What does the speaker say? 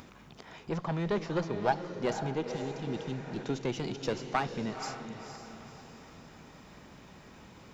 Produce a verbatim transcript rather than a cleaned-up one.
If a commuter chooses to walk, the estimated travel time between the two stations is just five minutes.